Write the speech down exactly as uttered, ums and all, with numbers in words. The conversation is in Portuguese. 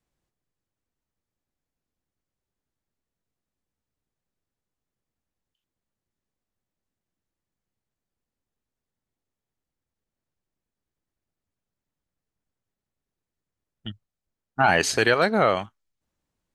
Ah, isso seria legal.